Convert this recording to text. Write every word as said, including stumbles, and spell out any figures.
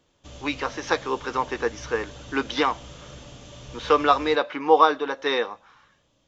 Oui, car c'est ça que représente l'État d'Israël, le bien. Nous sommes l'armée la plus morale de la terre.